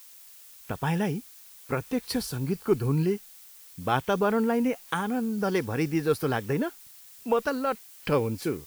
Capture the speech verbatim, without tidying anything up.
तपाईलाई प्रत्यक्ष सङ्गीतको धुनले वातावरणलाई नै आनन्दले भरिदिए जस्तो लाग्दैन? म त लट्ठ हुन्छु।